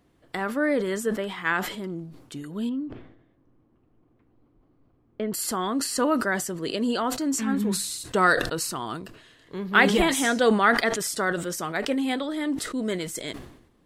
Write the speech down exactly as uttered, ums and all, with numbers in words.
whatever it is that they have him doing in songs so aggressively, and he oftentimes mm-hmm. will start a song. Mm-hmm. I can't yes. handle Mark at the start of the song. I can handle him two minutes in.